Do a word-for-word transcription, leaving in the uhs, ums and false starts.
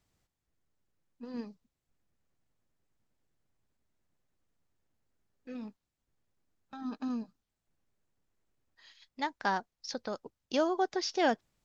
うん、うん、うん、うん。なんか、ちょっと、用語としては